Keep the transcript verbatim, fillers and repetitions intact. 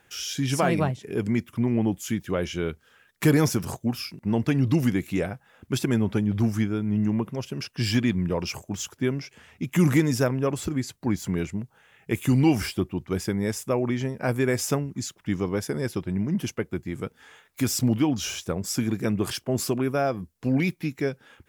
Se vai, admito que num ou noutro sítio haja carência de recursos, não tenho dúvida que há, mas também não tenho dúvida nenhuma que nós temos que gerir melhor os recursos que temos e que organizar melhor o serviço. Por isso mesmo é que o novo Estatuto do S N S dá origem à direção executiva do S N S. Eu tenho muita expectativa que esse modelo de gestão, segregando a responsabilidade política